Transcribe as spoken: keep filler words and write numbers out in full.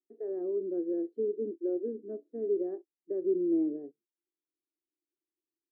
cada un dels arxius inclosos no excedirà de vint megues.